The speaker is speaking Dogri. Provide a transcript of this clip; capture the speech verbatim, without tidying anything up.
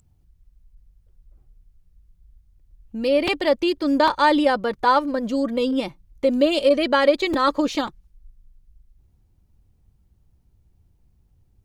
मेरे प्रति तुं'दा हालिया बर्ताव मंजूर नेईं ऐ ते में एह्दे बारे च नाखुश आं।